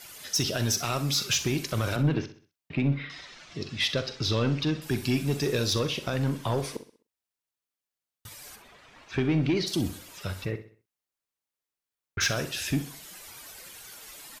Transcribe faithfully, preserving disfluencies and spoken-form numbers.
sich eines Abends spät am Rande des ging, der die Stadt säumte, begegnete er solch einem Auf. »Für wen gehst du?« fragte er. »Bescheid, füg